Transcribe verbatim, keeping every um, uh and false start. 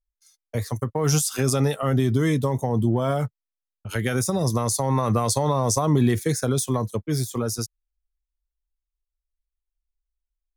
Fait qu'on peut pas juste raisonner un des deux et donc on doit regarder ça dans, dans, son, dans son ensemble et l'effet que ça a sur l'entreprise et sur la société.